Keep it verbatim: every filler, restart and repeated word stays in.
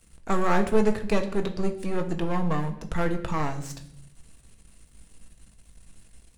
Arrived where they could get a good oblique view of the Duomo, the party paused.